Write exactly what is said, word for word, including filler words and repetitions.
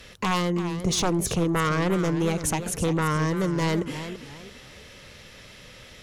and the Shins came on, and then the X X came on, and then